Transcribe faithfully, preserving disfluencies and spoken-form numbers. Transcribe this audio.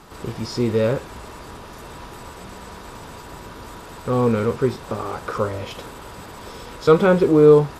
If you see that. Oh no, don't freeze. Oh, it crashed. Sometimes it will.